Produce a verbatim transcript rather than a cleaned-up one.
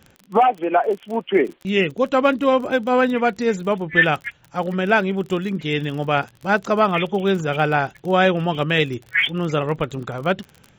bavela esibuthweni. Ye, kodwa abantu abanye bathi eZimbabwe phela akumelanga ibutho lingene ngoba bayacabanga lokho kwenzakala owayengumongameli uMnumzana Robert Mugabe.